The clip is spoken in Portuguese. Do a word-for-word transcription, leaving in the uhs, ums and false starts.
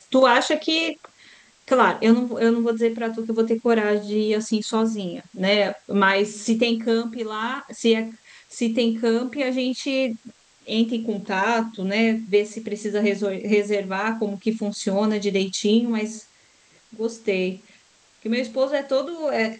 Tu acha que, claro, eu não, eu não vou dizer pra tu que eu vou ter coragem de ir assim sozinha, né? Mas se tem camp lá, se, é, se tem camp, a gente entra em contato, né? Vê se precisa reso- reservar, como que funciona direitinho, mas gostei. Que meu esposo é todo, é,